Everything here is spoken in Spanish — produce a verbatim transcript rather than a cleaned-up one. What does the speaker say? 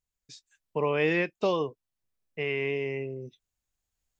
provee de todo. Eh,